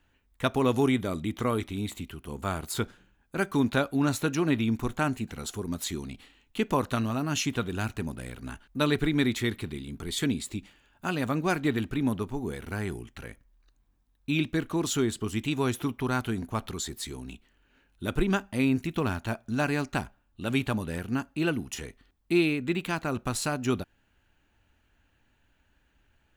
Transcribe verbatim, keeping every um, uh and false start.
capolavori dal Detroit Institute of Arts, racconta una stagione di importanti trasformazioni che portano alla nascita dell'arte moderna, dalle prime ricerche degli impressionisti alle avanguardie del primo dopoguerra e oltre. Il percorso espositivo è strutturato in quattro sezioni. La prima è intitolata La realtà, la vita moderna e la luce, e dedicata al passaggio da